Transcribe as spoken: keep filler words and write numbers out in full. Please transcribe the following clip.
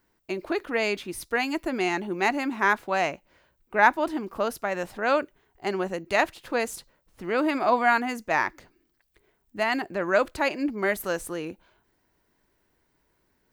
In quick rage, he sprang at the man, who met him halfway, grappled him close by the throat, and with a deft twist, threw him over on his back. Then the rope tightened mercilessly.